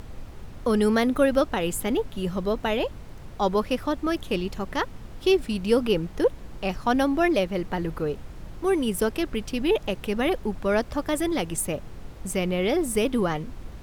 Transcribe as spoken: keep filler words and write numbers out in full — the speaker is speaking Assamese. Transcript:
অনুমান কৰিব পাৰিছানে কি হ'ব পাৰে? অৱশেষত মই খেলি থকা সেই ভিডিঅ' গে'মটোত এশ নম্বৰ লেভেল পালোগৈ! মোৰ নিজকে পৃথিৱীৰ একেবাৰে ওপৰত থকা যেন লাগিছে। General Z one